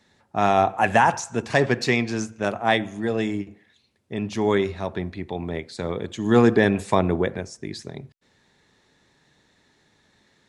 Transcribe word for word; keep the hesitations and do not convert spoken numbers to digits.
Uh, that's the type of changes that I really enjoy helping people make. So it's really been fun to witness these things.